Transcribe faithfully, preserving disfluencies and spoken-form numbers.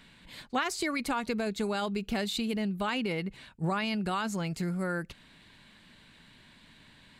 Last year, we talked about Joelle because she had invited Ryan Gosling to her